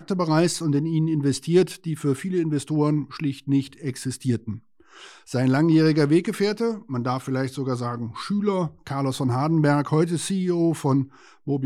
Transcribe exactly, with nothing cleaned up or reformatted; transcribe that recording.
bereist und in ihn investiert, die für viele Investoren schlicht nicht existierten. Sein langjähriger Weggefährte, man darf vielleicht sogar sagen Schüler, Carlos von Hardenberg, heute C E O von